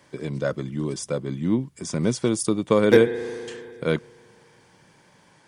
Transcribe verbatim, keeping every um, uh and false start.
ام دبلیو اس دبلیو اس ام اس فرستاده طاهره.